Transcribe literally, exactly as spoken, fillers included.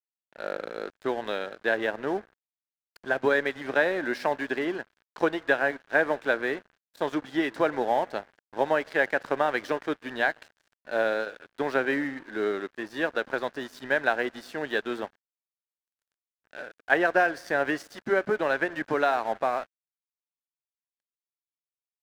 euh, tourne derrière nous. La bohème est livrée, le chant du drill, chronique d'un rêve enclavé, sans oublier Étoile mourante, roman écrit à quatre mains avec Jean-Claude Dugnac, euh, dont j'avais eu le, le plaisir de présenter ici même la réédition il y a deux ans. Euh, Heyerdahl s'est investi peu à peu dans la veine du polar en, par...